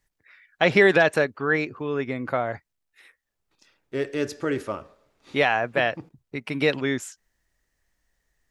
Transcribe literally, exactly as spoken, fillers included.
I hear that's a great hooligan car. It, it's pretty fun. Yeah, I bet. It can get loose.